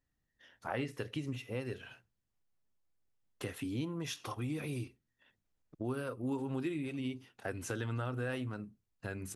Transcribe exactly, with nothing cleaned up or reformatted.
عايز تركيز مش قادر. كافيين مش طبيعي. و... و- والمدير يقول لي إيه؟ هنسلم النهارده يا ايمن.